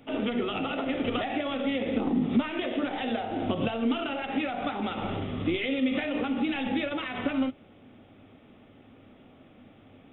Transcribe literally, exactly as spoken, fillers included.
يا وزير ما نشرح الا فضل المره الاخيره بفهمك دي عيني مئتين وخمسين الف ليره معك